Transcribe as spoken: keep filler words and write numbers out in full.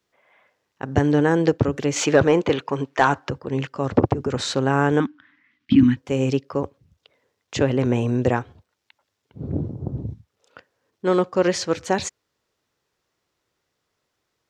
abbandonando progressivamente il contatto con il corpo più grossolano, più materico, cioè le membra. Non occorre sforzarsi